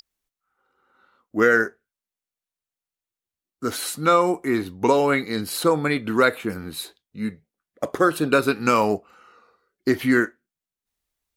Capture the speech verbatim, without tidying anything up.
where the snow is blowing in so many directions, you a person doesn't know if you're